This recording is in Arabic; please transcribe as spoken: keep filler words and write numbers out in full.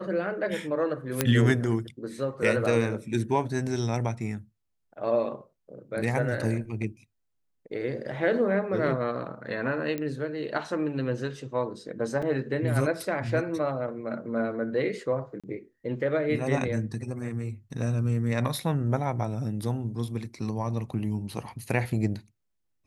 اللي عندك اتمرنها في في اليومين اليومين دول. دول. بالظبط، ده يعني اللي انت بعمله. في الاسبوع بتنزل اربع ايام؟ اه دي يا بس عم انا طيبة جدا. إيه حلو يا عم. طيب. انا يعني انا ايه بالنسبه لي احسن من إني ما انزلش خالص، يعني بسهل الدنيا على بالظبط نفسي عشان بالظبط. ما ما ما ما اتضايقش واقعد في البيت. انت بقى ايه لا لا، ده الدنيا؟ انت كده مية مية. لا لا، مية مية. انا اصلا بلعب على نظام بروس بليت اللي هو عضلة كل يوم، بصراحة مستريح فيه جدا.